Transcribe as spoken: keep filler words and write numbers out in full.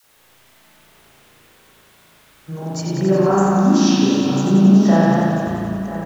Ну тебе мозги не надо.